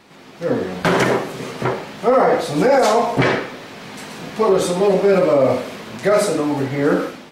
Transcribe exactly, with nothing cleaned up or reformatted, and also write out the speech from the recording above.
There we go. Alright, so now put us a little bit of a gusset over here.